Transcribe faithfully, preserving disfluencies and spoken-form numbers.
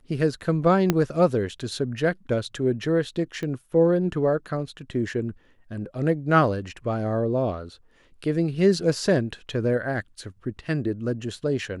he has combined with others to subject us to a jurisdiction foreign to our Constitution and unacknowledged by our laws, giving his assent to their acts of pretended legislation.